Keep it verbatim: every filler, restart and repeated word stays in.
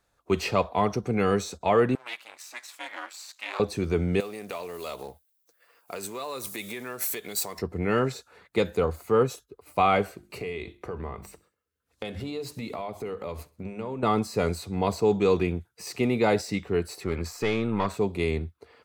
which help entrepreneurs already making six figures scale to the million dollar level, as well as beginner fitness entrepreneurs get their first five K per month. And he is the author of No Nonsense Muscle Building, Skinny Guy Secrets to Insane Muscle Gain,